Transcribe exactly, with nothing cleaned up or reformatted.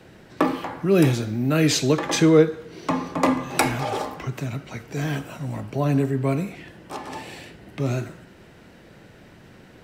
Really has a nice look to it. I'll put that up like that. I don't want to blind everybody, but